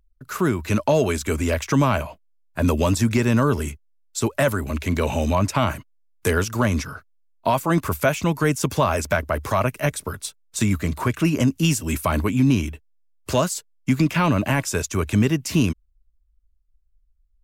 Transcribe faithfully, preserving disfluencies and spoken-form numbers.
crew can always go the extra mile, and the ones who get in early so everyone can go home on time. There's Grainger, offering professional-grade supplies backed by product experts so you can quickly and easily find what you need. Plus, you can count on access to a committed team